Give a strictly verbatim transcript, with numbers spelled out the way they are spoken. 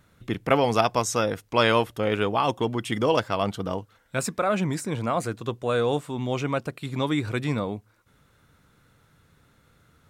Pri prvom zápase v play-off to je, že wow, klobučík dole, chalan, čo dal. Ja si práve že myslím, že naozaj toto play-off môže mať takých nových hrdinov.